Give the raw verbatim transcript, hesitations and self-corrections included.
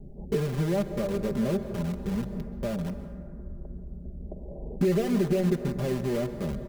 It is also that most songs in this experiment. He then began to compose the essay.